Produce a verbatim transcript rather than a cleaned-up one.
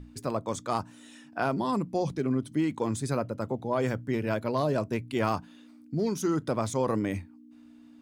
koska ää, mä oon pohtinut nyt viikon sisällä tätä koko aihepiiriä aika laajaltikin ja mun syyttävä sormi